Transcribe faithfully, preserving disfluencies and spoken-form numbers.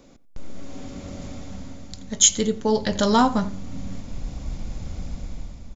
а четыре пол это лава